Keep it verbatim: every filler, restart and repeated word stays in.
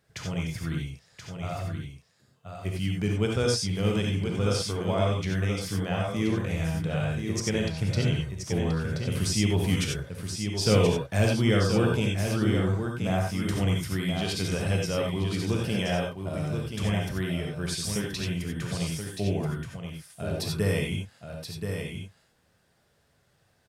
twenty-three, twenty-three. Um, if you've been with us, you know that you've been with us for a while, journeying through Matthew, and uh, it's going to continue. It's going to continue the foreseeable future. The foreseeable so, future. as we are working so, through we are working Matthew twenty-three, just as a heads up, we'll be looking at uh, twenty-three verses thirteen through twenty-four uh, today. Uh, today.